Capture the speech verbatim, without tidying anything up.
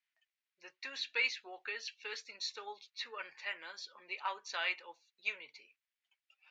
The two spacewalkers first installed two antennas on the outside of "Unity".